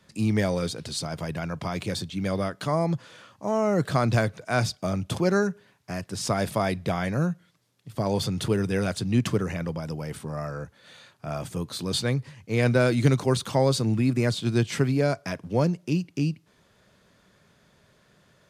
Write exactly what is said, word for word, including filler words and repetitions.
Email us at the sci-fi diner podcast at gmail dot com or contact us on Twitter at the Sci-Fi Diner. Follow us on Twitter there. That's a new Twitter handle, by the way, for our uh, folks listening. And uh, you can, of course, call us and leave the answer to the trivia at one eight eight